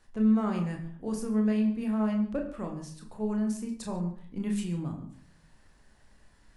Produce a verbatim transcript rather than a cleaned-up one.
The miner also remained behind but promised to call and see Tom in a few months.